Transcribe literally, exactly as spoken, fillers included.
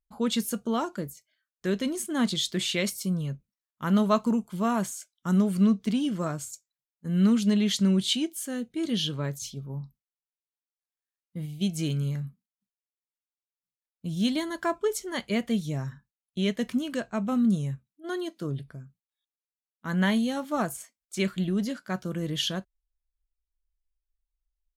хочется плакать, то это не значит, что счастья нет. Оно вокруг вас, оно внутри вас. Нужно лишь научиться переживать его. Введение. Елена Копытина – это я, и эта книга обо мне, но не только. Она и о вас, тех людях, которые решат